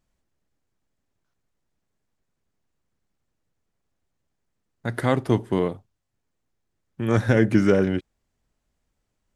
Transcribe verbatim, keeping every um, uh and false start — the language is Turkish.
Ha, kar topu. Güzelmiş.